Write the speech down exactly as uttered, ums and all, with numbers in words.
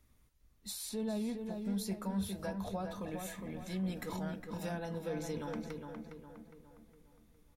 Cela eut pour conséquence d'accroître le flux d'émigrants vers la Nouvelle-Zélande.